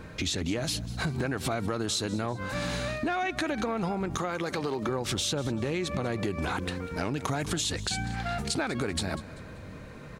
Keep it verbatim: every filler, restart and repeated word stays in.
She said yes. Then her five brothers said no. Now, I could have gone home and cried like a little girl for seven days, but I did not. I only cried for six. It's not a good example.